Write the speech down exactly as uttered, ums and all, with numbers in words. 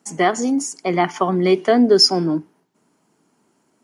Sverzins est la forme lettone de son nom.